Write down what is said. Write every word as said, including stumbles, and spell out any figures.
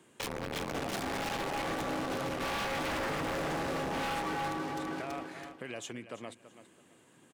Relación internacional.